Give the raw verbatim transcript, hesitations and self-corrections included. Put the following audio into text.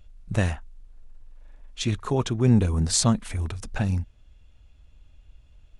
There. She had caught a window in the sight field of the pane.